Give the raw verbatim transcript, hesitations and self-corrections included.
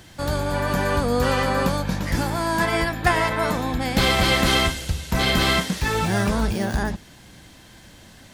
Oh, caught in a bad romance. I want your